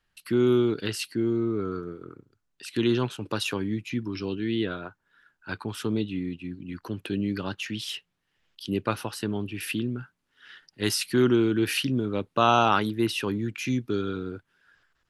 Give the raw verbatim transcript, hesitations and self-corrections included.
que, est-ce que, euh, est-ce que les gens sont pas sur YouTube aujourd'hui à, à consommer du, du- du contenu gratuit qui n'est pas forcément du film? Est-ce que le, le film va pas arriver sur YouTube euh,